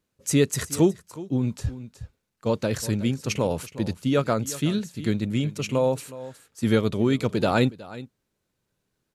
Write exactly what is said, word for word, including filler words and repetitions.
zieht sich zurück und geht eigentlich so in Winterschlaf. Bei den Tieren ganz viel, die gehen in Winterschlaf, sie werden ruhiger. Bei den einen